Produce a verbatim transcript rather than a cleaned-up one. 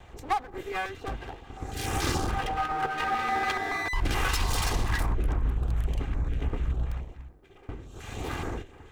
some other videos.